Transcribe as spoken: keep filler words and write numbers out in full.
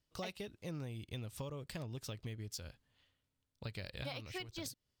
like I, it in the in the photo. It kind of looks like maybe it's a like a. I yeah, it could just